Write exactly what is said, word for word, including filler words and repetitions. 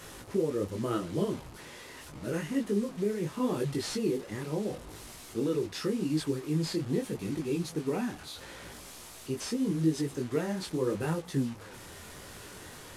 quarter of a mile long, but I had to look very hard to see it at all. The little trees were insignificant against the grass. It seemed as if the grass were about to